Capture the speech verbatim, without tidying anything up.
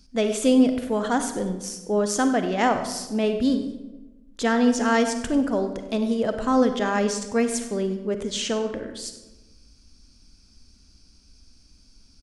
They sing it for husbands or somebody else, maybe. Johnny's eyes twinkled and he apologized gracefully with his shoulders.